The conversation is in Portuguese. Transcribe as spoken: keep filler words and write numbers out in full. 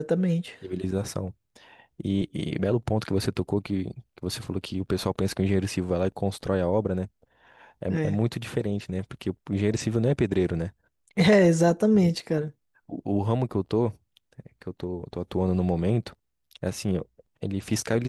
Exatamente. Civilização. E, e belo ponto que você tocou, que, que você falou que o pessoal pensa que o engenheiro civil vai lá e constrói a obra, né? É, é É, muito diferente, né? Porque o engenheiro civil não é pedreiro, né? é exatamente, cara. O, o ramo que eu tô, que eu tô, tô atuando no momento, é assim, ó, ele fiscaliza